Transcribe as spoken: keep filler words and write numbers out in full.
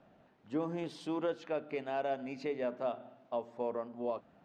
जो ही सूरज का किनारा नीचे जाता अब फौरन वो